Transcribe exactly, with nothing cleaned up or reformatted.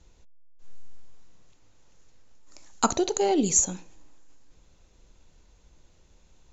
а кто такая алиса